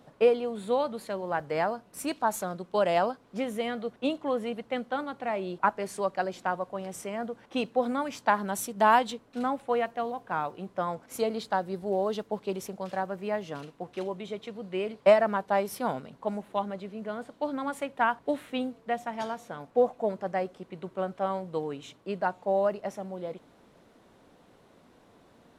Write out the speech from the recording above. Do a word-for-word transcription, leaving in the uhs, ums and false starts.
Ele usou do celular dela, se passando por ela, dizendo, inclusive tentando atrair a pessoa que ela estava conhecendo, que por não estar na cidade, não foi até o local. Então, se ele está vivo hoje é porque ele se encontrava viajando, porque o objetivo dele era matar esse homem, como forma de vingança por não aceitar o fim dessa relação. Por conta da equipe do Plantão dois e da Core, essa mulher